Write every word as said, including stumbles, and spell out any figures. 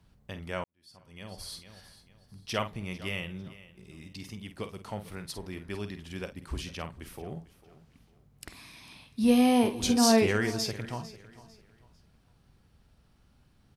and go and do something else. Jumping again, do you think you've got the confidence or the ability to do that because you jumped before? Yeah, was do you know... Was it scarier the second time?